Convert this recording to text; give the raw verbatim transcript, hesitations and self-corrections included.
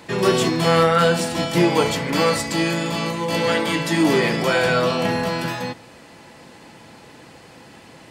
Do what you must, you do what you must do, and you do it well.